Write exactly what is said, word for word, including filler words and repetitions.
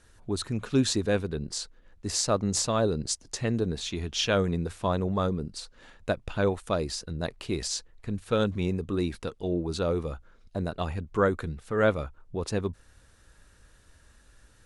was conclusive evidence. This sudden silence, the tenderness she had shown in the final moments, that pale face and that kiss, confirmed me in the belief that all was over, and that I had broken forever whatever